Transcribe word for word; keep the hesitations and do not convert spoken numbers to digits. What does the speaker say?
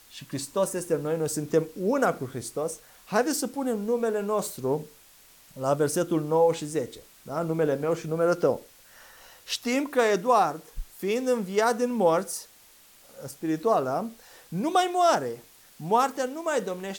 și Hristos este în noi, noi suntem una cu Hristos, haideți să punem numele nostru la versetul nouă și zece. Da? Numele meu și numele tău. Știm că Eduard, fiind înviat din morți, spirituală, nu mai moare. Moartea nu mai domnește